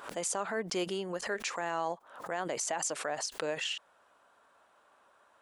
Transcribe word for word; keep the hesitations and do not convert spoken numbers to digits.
they saw her digging with her trowel round a sassafras bush.